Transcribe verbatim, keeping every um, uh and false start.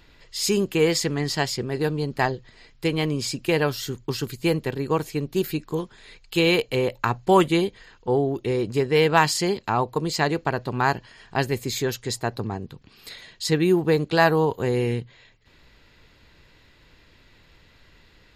sin que ese mensaxe medioambiental teña nin siquiera o, su, o suficiente rigor científico que eh, apoie ou eh, lle dé base ao comisario para tomar as decisións que está tomando. Se viu ben claro... Eh,